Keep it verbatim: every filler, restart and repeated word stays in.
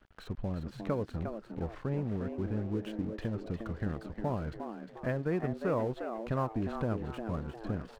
supply the skeleton or framework within which the test of coherence applies, and they themselves cannot be established by this test.